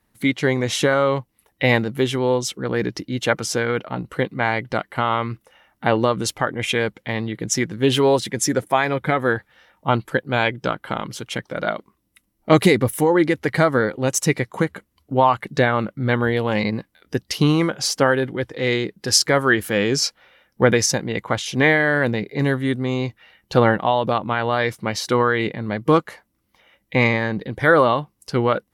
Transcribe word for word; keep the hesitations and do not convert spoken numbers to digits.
featuring the show and the visuals related to each episode on print mag dot com. I love this partnership, and you can see the visuals. You can see the final cover on print mag dot com, so check that out. Okay, before we get the cover, let's take a quick walk down memory lane. The team started with a discovery phase where they sent me a questionnaire and they interviewed me to learn all about my life, my story, and my book. And in parallel to what